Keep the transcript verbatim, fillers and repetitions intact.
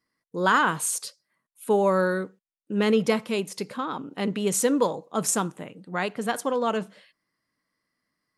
last for many decades to come and be a symbol of something, right? Because that's what a lot of